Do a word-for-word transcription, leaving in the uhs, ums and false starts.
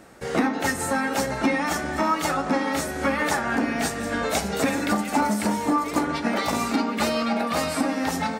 Y a pesar del tiempo yo te esperaré, pero nunca supo amarte como yo lo sé.